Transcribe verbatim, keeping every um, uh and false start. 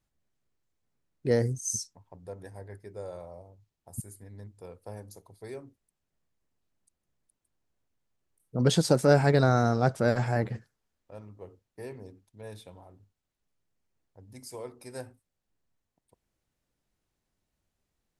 جاهز. محضر لي حاجة كده، حسسني ان انت فاهم ثقافيا. يا باشا اسأل في أي حاجة، أنا معاك في أي حاجة. قلبك جامد، ماشي يا معلم. هديك سؤال كده.